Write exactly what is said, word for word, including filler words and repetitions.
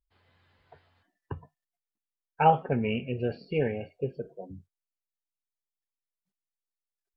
Alchemy is a serious discipline.